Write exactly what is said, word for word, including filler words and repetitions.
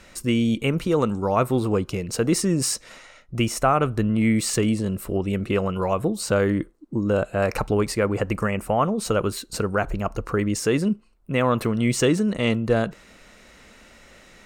It's the M P L and Rivals weekend. So this is the start of the new season for the M P L and Rivals. So a couple of weeks ago we had the grand final, so that was sort of wrapping up the previous season. Now we're on to a new season, and uh,